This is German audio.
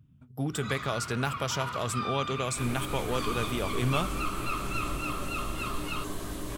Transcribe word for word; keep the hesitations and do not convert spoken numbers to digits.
gute Bäcker aus der Nachbarschaft, aus dem Ort oder aus dem Nachbarort oder wie auch immer.